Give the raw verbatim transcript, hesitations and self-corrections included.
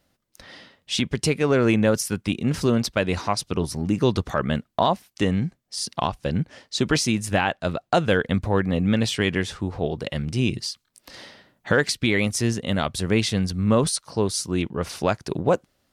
She particularly notes that the influence by the hospital's legal department often, often supersedes that of other important administrators who hold M Ds. Her experiences and observations most closely reflect what